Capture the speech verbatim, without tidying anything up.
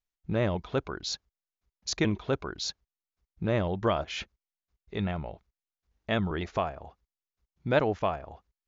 nail clippers, skin clippers, nail brush, enamel, emery file, metal file.